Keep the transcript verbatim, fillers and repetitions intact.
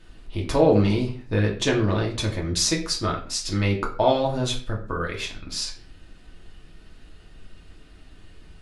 He told me that it generally took him six months to make all his preparations.